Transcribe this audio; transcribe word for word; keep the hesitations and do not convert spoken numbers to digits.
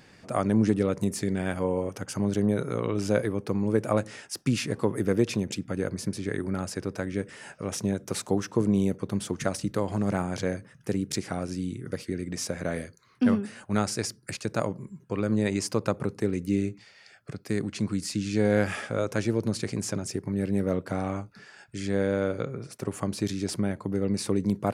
a nemůže dělat nic jiného, tak samozřejmě lze i o tom mluvit, ale spíš jako i ve většině případě, a myslím si, že i u nás je to tak, že vlastně to zkouškovný je potom součástí toho honoráře, který přichází ve chvíli, kdy se hraje. Jo? Mm. U nás je ještě ta, podle mě, jistota pro ty lidi, pro ty účinkující, že ta životnost těch inscenací je poměrně velká, že troufám si říct, že jsme jakoby velmi solidní partner